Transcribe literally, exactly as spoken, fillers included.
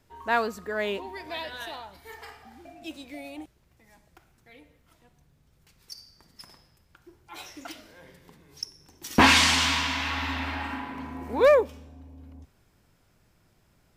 That was great. Who ripped Matt's sauce? Icky Green. Here you go. Ready? Yep. Woo!